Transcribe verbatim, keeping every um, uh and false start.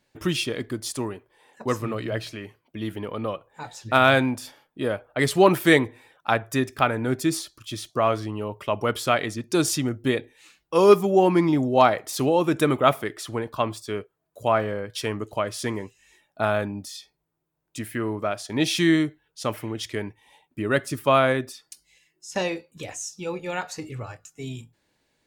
appreciate a good story, Absolutely. Whether or not you actually believe in it or not. Absolutely. And yeah, I guess one thing I did kind of notice, just browsing your club website, is it does seem a bit overwhelmingly white. So what are the demographics when it comes to choir, chamber choir singing? And do you feel that's an issue, something which can be rectified? So yes, you're you're absolutely right. The